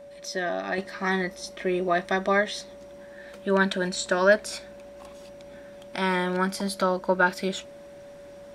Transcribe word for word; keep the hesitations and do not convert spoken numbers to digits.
It's a Icon, it's three Wi-Fi bars. You want to install it, and once installed, go back to your